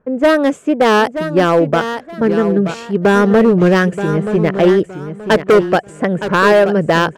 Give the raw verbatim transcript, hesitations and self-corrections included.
ꯏꯟꯖꯥꯡ ꯑꯁꯤꯗ ꯌꯥꯎꯕ ꯃꯅꯝ ꯅꯨꯡꯁꯤꯕ ꯃꯔꯨ ꯃꯔꯥꯡꯁꯤꯡ ꯑꯁꯤꯅ ꯑꯩ ꯑꯇꯣꯞꯄ ꯁꯪꯁꯥꯔ ꯑꯃꯗ